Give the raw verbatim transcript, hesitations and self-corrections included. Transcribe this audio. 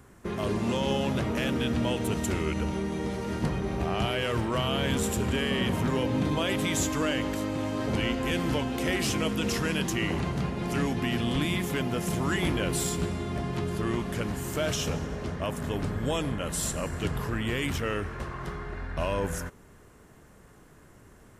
Alone and in multitude, I arise today through a mighty strength, the invocation of the Trinity, through belief in the threeness, through confession of the oneness of the Creator of